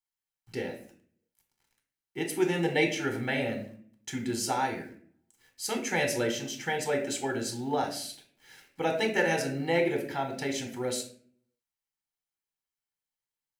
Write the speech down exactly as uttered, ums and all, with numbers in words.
death. It's within the nature of man to desire. Some translations translate this word as lust, but I think that has a negative connotation for us